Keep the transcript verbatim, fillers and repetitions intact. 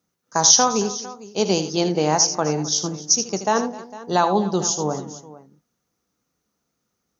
Khashoggi ere jende askoren suntsiketan lagundu zuen.